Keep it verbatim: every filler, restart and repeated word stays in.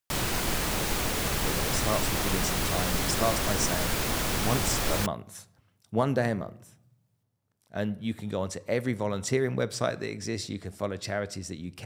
It starts with giving some time. It starts by saying once a month, one day a month. And you can go onto every volunteering website that exists. You can follow charities that you